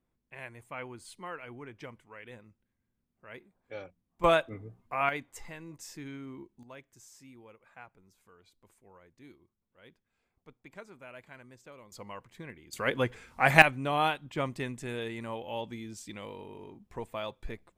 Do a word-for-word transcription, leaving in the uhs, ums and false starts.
And if I was smart, I would have jumped right in, right? Yeah. But mm-hmm. I tend to like to see what happens first before I do, right? But because of that, I kind of missed out on some opportunities, right? Like I have not jumped into, you know, all these, you know, profile pic